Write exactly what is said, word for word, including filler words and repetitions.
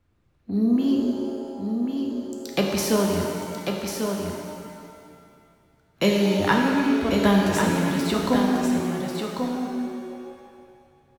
Mi, mi episodio, episodio. Eh, algo muy importante, señores. Yo como, señores, yo como